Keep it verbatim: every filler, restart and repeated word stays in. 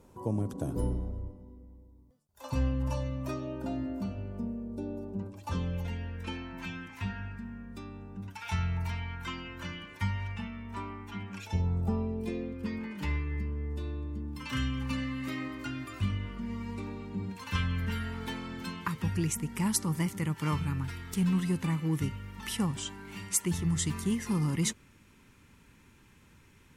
κόμμα επτά. Αποκλειστικά στο δεύτερο πρόγραμμα, καινούριο τραγούδι. Ποιος? Στίχη μουσική Θοδωρής